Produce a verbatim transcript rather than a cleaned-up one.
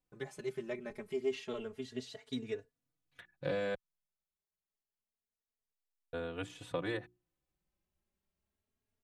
كان بيحصل ايه في اللجنه؟ كان في غش ولا مفيش غش؟ احكي لي كده. آه، غش صريح.